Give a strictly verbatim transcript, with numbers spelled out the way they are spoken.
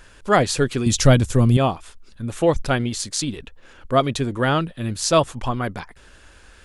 Thrice Hercules tried to throw me off, and the fourth time he succeeded, brought me to the ground, and himself upon my back.